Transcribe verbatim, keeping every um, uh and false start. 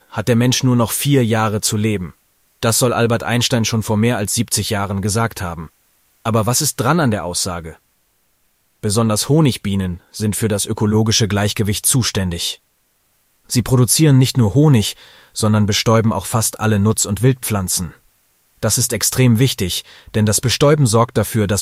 hat der Mensch nur noch vier Jahre zu leben. Das soll Albert Einstein schon vor mehr als siebzig Jahren gesagt haben. Aber was ist dran an der Aussage? Besonders Honigbienen sind für das ökologische Gleichgewicht zuständig. Sie produzieren nicht nur Honig, sondern bestäuben auch fast alle Nutz- und Wildpflanzen. Das ist extrem wichtig, denn das Bestäuben sorgt dafür, dass